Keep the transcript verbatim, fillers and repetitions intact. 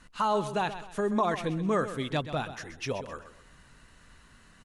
How's that for Martin Murphy, the Bantry jobber?